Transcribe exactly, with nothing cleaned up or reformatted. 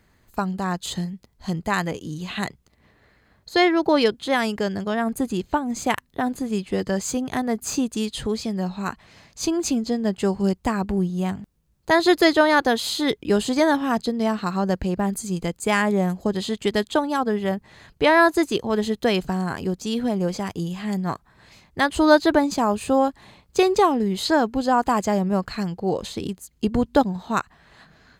放大成很大的遗憾。所以如果有这样一个能够让自己放下，让自己觉得心安的契机出现的话，心情真的就会大不一样。但是最重要的是，有时间的话真的要好好的陪伴自己的家人，或者是觉得重要的人，不要让自己或者是对方啊有机会留下遗憾哦。那除了这本小说《尖叫旅社》，不知道大家有没有看过，是一一部动画。